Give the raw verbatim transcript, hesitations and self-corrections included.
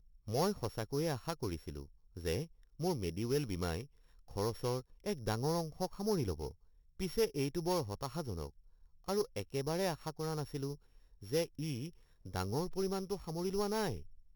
মই সঁচাকৈয়ে আশা কৰিছিলো যে মোৰ মেডিৱেল বীমাই খৰচৰ এক ডাঙৰ অংশ সামৰি ল'ব। পিছে এইটো বৰ হতাশাজনক, আৰু একেবাৰে আশা কৰা নাছিলো যে ই ডাঙৰ পৰিমাণটো সামৰি লোৱা নাই।